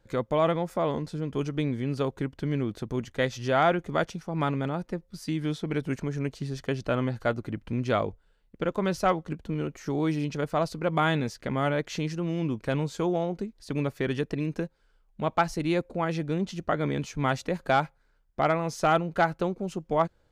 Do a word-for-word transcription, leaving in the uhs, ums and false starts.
Aqui é o Paulo Aragão falando, sejam todos bem-vindos ao Cripto Minuto, seu podcast diário que vai te informar no menor tempo possível sobre as últimas notícias que agitaram no mercado cripto mundial. E para começar o Cripto Minuto de hoje, a gente vai falar sobre a Binance, que é a maior exchange do mundo, que anunciou ontem, segunda-feira, dia trinta, uma parceria com a gigante de pagamentos Mastercard para lançar um cartão com suporte